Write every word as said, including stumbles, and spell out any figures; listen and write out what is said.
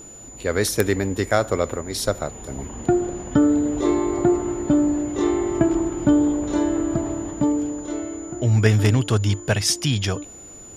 che aveste dimenticato la promessa fattami. Un benvenuto di prestigio